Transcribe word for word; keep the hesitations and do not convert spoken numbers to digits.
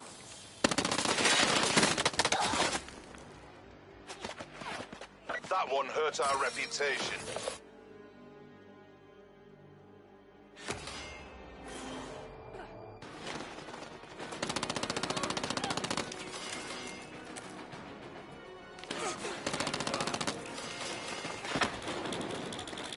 That one hurt our reputation.